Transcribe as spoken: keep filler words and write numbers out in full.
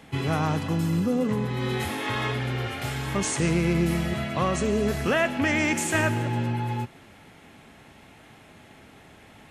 Rád gondolok, a szép azért lett még szebb,